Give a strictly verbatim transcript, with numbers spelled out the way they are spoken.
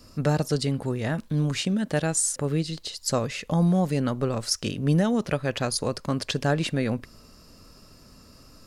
Bardzo dziękuję. Musimy teraz powiedzieć coś o mowie noblowskiej. Minęło trochę czasu, odkąd czytaliśmy ją